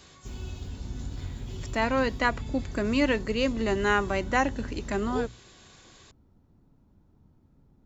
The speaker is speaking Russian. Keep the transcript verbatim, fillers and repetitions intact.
Второй этап Кубка мира гребля на байдарках и каноэ.